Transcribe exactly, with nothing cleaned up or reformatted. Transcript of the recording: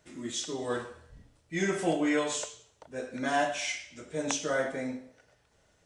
restored. Beautiful wheels that match the pinstriping.